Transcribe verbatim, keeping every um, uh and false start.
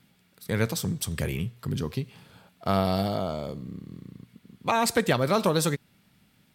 In realtà sono son carini come giochi. Uh, ma aspettiamo, tra l'altro adesso che